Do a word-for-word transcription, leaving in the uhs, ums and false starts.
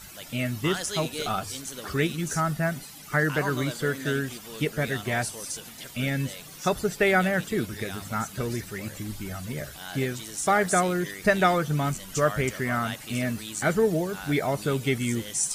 Like, and this honestly, helps us create weeds. new content, hire better researchers, get better guests, and helps us stay on air too, because it's not totally free to be on the air. Give five dollars, ten dollars a month to our Patreon, and as a reward, we also give you